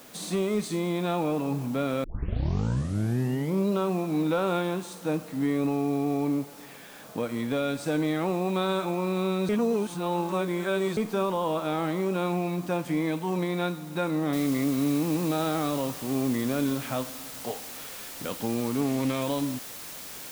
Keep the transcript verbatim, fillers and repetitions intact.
قسيسين ورهبانا إنهم لا يستكبرون وإذا سمعوا ما أنزلوا سر لأنس ترى أعينهم تفيض من الدمع مما عرفوا من الحق يقولون رب